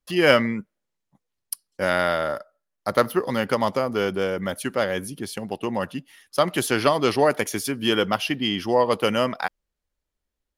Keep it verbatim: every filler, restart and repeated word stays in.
Puis, euh, euh, attends un petit peu, on a un commentaire de, de Mathieu Paradis. Question pour toi, Marky. Il me semble que ce genre de joueur est accessible via le marché des joueurs autonomes à